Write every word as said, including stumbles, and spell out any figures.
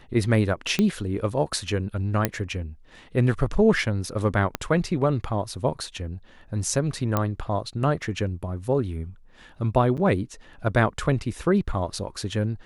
is made up chiefly of oxygen and nitrogen, in the proportions of about twenty-one parts of oxygen and seventy-nine parts nitrogen by volume, and by weight about twenty-three parts oxygen